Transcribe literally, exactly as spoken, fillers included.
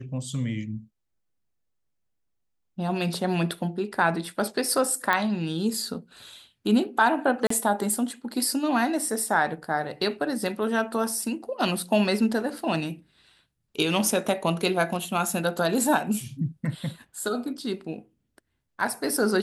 consumismo. Realmente é muito complicado. Tipo, as pessoas caem nisso e nem param pra prestar atenção, tipo, que isso não é necessário, cara. Eu, por exemplo, eu já tô há cinco anos com o mesmo telefone. Eu não sei até quando que ele vai continuar sendo atualizado. Só que, tipo, as pessoas hoje